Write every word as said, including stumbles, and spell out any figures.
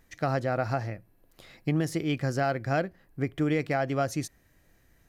कहा जा रहा है। इनमें से एक हज़ार घर विक्टोरिया के आदिवासी